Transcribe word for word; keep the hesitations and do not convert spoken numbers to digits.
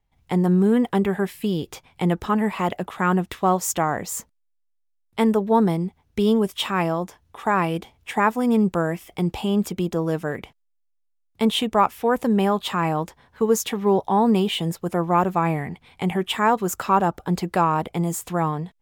and the moon under her feet, and upon her head a crown of twelve stars. And the woman, being with child, cried, travailing in birth and pain to be delivered. And she brought forth a male child, who was to rule all nations with a rod of iron, and her child was caught up unto God and his throne.